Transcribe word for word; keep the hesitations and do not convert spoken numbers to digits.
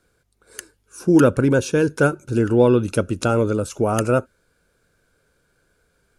Fu la prima scelta per il ruolo di capitano della squadra